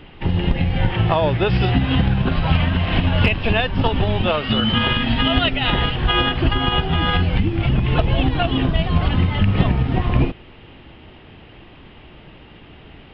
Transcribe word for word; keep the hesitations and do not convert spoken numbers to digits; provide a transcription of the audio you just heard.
Oh, this is it's an Edsel bulldozer. Oh my God! A bulldozer made from an Edsel.